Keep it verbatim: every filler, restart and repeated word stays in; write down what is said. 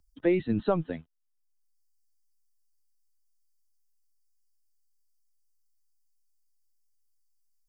Space in something.